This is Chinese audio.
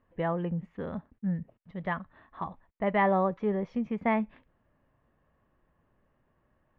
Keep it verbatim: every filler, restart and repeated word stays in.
不要吝啬。嗯，就这样，好，拜拜咯，记得星期三